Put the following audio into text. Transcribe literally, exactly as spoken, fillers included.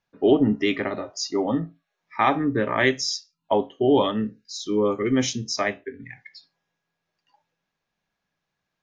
Bodendegradation haben bereits Autoren zur römischen Zeit bemerkt.